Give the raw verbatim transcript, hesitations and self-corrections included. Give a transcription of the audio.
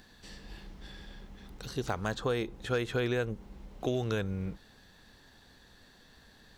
ก็คือสามารถช่วยช่วยช่วยเรื่องกู้เงิน